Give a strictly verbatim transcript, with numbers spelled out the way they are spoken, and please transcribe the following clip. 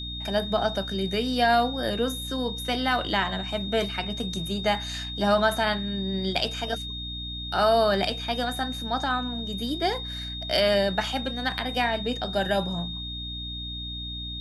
اكلات بقى تقليدية ورز وبسلة، لا انا بحب الحاجات الجديدة. اللي هو مثلا لقيت حاجة في اه لقيت حاجة مثلا في مطعم جديدة، أه بحب ان انا ارجع البيت اجربها.